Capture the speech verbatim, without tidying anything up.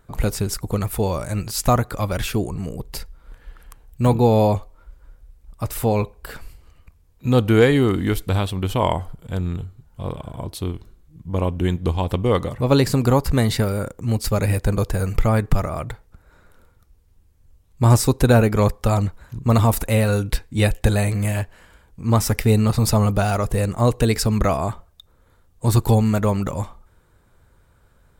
plötsligt skulle kunna få en stark aversion mot något, att folk... No, du är ju just det här som du sa, en, alltså bara att du inte hatar bögar. Vad var liksom grottmänniska motsvarigheten då till en Pride-parad? Man har suttit där i grottan, man har haft eld jättelänge, massa kvinnor som samlar bär åt en, allt är liksom bra. Och så kommer de då.